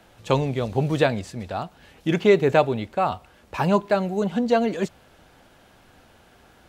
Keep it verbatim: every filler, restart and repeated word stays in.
정은경 본부장이 있습니다. 이렇게 되다 보니까 방역당국은 현장을 열심히